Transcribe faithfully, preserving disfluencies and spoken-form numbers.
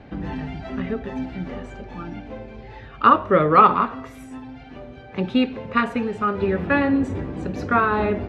I hope it's a fantastic one. Opera rocks! And keep passing this on to your friends. Subscribe.